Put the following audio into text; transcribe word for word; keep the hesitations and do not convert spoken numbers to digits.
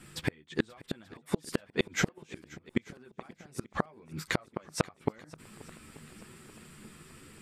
This page is often a helpful step in troubleshooting because it bypasses problems caused by software